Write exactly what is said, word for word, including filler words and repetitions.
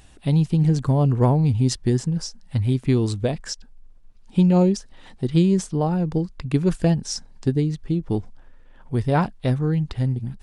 anything has gone wrong in his business and he feels vexed, he knows that he is liable to give offense to these people without ever intending it.